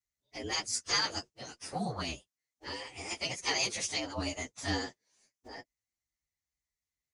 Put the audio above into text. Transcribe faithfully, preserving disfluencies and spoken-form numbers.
And that's kind of a, a cool way. Uh, and I think it's kind of interesting the way that uh, uh,